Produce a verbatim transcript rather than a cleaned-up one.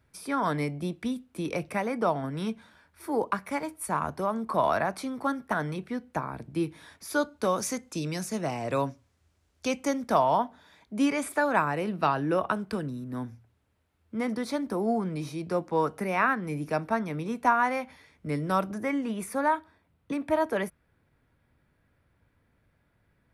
di Pitti e Caledoni fu accarezzato ancora cinquant'anni più tardi sotto Settimio Severo, che tentò di restaurare il Vallo Antonino. Nel duecentoundici, dopo tre anni di campagna militare nel nord dell'isola, l'imperatore